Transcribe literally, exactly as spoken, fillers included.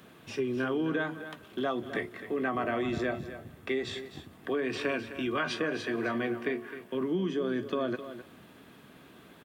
Se inaugura la U T E C, una maravilla que es, puede ser y va a ser seguramente orgullo de toda la